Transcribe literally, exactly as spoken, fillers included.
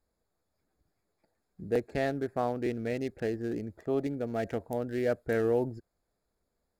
They can be found in many places including the mitochondria, peroxisome,